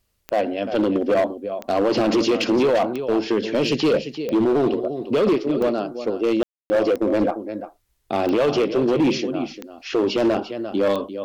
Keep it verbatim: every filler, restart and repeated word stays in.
百年奋斗目标啊！我想这些成就啊，都是全世界有目共睹的。了解中国呢，首先要了解共产党啊，了解中国历史呢，首先呢要